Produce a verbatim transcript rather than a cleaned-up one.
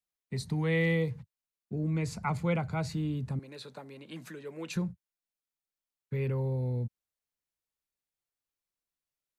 Estuve un mes afuera casi, también eso también influyó mucho, pero